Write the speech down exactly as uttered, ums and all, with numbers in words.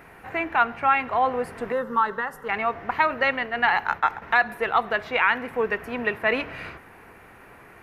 I think I'm trying always to give my best. يعني بحاول دايما ان انا ابذل افضل شيء عندي for the team للفريق.